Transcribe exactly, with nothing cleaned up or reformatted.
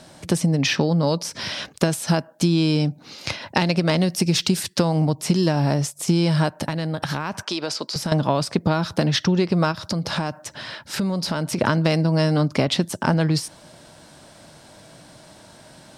Das in den Shownotes. Das hat die eine gemeinnützige Stiftung, Mozilla heißt sie, hat einen Ratgeber sozusagen rausgebracht, eine Studie gemacht und hat fünfundzwanzig Anwendungen und Gadgets analysiert.